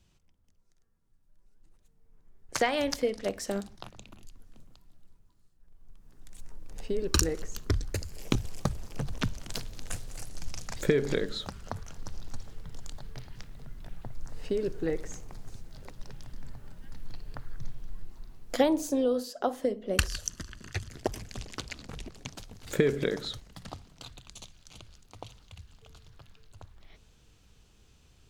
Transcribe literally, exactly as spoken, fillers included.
Sei ein Vielplexer. Vielplex. Vielplex. Vielplex. Grenzenlos auf Vielplex. Vielplex.